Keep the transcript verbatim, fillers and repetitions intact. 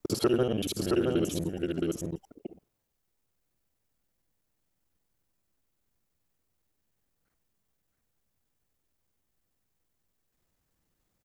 söylememiştim. Söylememiştim bu verileri.